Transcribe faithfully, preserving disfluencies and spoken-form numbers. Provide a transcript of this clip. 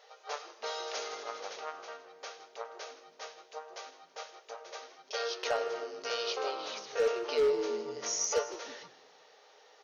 Ich kann dich nicht vergessen.